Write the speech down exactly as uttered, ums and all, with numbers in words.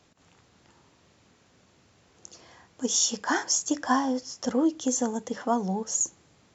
по щекам стекают струйки золотых волос